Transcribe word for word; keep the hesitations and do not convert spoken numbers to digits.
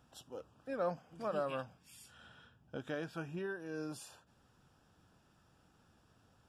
but, you know, whatever. Okay, so here is